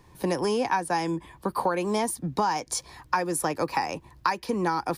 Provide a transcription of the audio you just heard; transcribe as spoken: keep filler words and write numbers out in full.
definitely as I'm recording this, but I was like, okay, I cannot